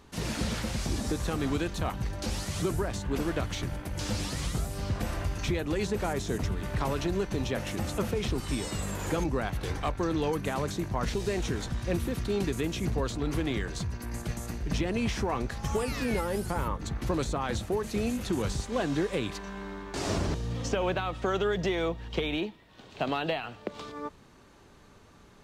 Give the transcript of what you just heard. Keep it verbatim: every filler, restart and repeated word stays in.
the tummy with a tuck, the breast with a reduction. She had LASIK eye surgery, collagen lip injections, a facial peel, gum grafting, upper and lower galaxy partial dentures, and fifteen Da Vinci porcelain veneers. Jenny shrunk twenty-nine pounds, from a size fourteen to a slender eight. So without further ado, Katie, come on down.